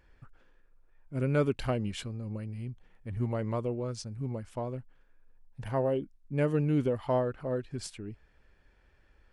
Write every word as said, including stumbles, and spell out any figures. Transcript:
At another time you shall know my name, and who my mother was, and who my father, and how I never knew their hard, hard history.